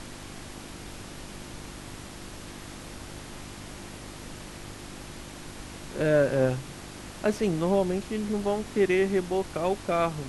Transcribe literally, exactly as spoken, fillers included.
É, é. Assim, normalmente eles não vão querer rebocar o carro,